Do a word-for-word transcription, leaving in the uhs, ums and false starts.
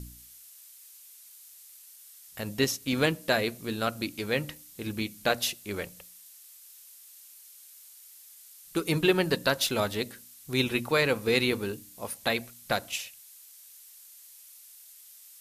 And this event type will not be event, it will be touch event. To implement the touch logic, we will require a variable of type touch.